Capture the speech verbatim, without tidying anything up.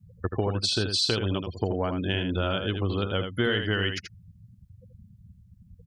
report. It's, it's certainly not the full one, and uh, it was a, a very, very